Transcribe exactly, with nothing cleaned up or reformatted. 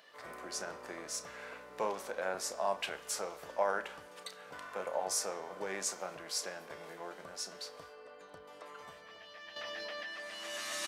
can present these both as objects of art, but also ways of understanding the organisms.